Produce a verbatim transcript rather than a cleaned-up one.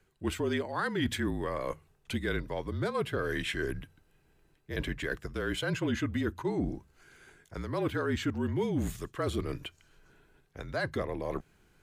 was for the Army to, uh, to get involved. The military should interject, that there essentially should be a coup, and the military should remove the president. And that got a lot of